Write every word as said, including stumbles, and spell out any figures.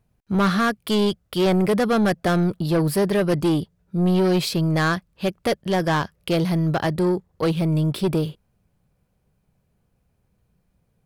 ꯃꯍꯥꯛꯀꯤ ꯀꯦꯟꯒꯗꯕ ꯃꯇꯝ ꯌꯧꯖꯗ꯭ꯔꯕꯗꯤ ꯃꯤꯑꯣꯏꯁꯤꯡꯅ ꯍꯦꯛꯇꯠꯂꯒ ꯀꯦꯜꯍꯟꯕ ꯑꯗꯨ ꯑꯣꯏꯍꯟꯅꯤꯡꯈꯤꯗꯦ꯫